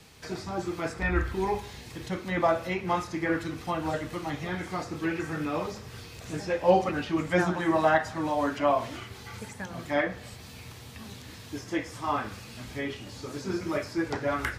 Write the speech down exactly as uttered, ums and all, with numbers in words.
Exercise with my standard poodle. It took me about eight months to get her to the point where I could put my hand across the bridge of her nose and say open, and she would visibly relax her lower jaw. Okay? This takes time and patience. So this isn't like sit her down and